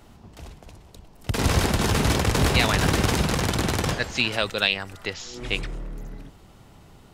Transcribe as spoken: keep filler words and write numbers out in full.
Yeah, why not? Let's see how good I am with this thing.